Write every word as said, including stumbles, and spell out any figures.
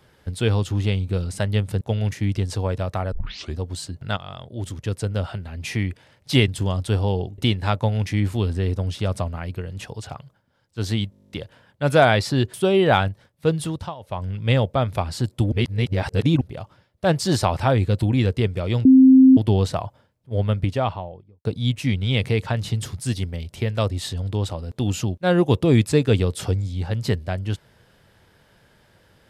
最后出现一个三间分公共区域电池坏掉，大家谁都不是，那屋主就真的很难去建筑啊，最后定他公共区域付的这些东西要找哪一个人求偿，这是一点。那再来是，虽然分租套房没有办法是独立的利率表，但至少它有一个独立的电表，用多少我们比较好有个依据，你也可以看清楚自己每天到底使用多少的度数。那如果对于这个有存疑，很简单，就是